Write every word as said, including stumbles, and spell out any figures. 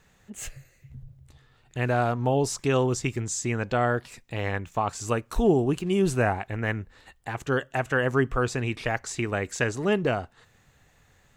And uh, Mole's skill was he can see in the dark, and Fox is like, cool, we can use that. And then after after every person he checks, he like says, Linda.